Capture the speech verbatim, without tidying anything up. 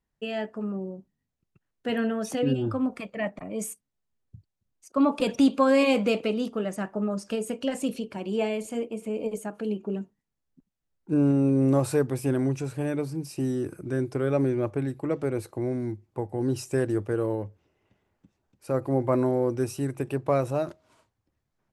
queda como, pero no sé bien Sí. cómo que trata. Es, es como qué tipo de, de película, o sea, como es que se clasificaría ese, ese, esa película. Mm, no sé, pues tiene muchos géneros en sí dentro de la misma película, pero es como un poco misterio, pero, o sea, como para no decirte qué pasa,